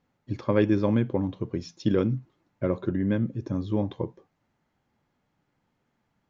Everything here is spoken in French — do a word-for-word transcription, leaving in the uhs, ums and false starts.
Il travaille désormais pour l'entreprise Stillon, alors que lui-même est un zoanthrope.